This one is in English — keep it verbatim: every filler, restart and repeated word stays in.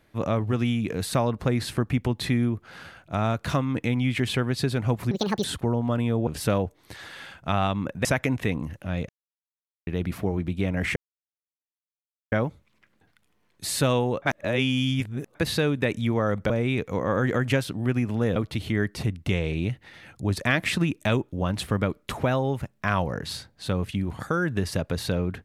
a really solid place for people to uh, come and use your services, and hopefully we can help you squirrel money away. So um, the second thing I today before we began our show. So a episode that you are away or, or just really live to hear today was actually out once for about twelve hours. So if you heard this episode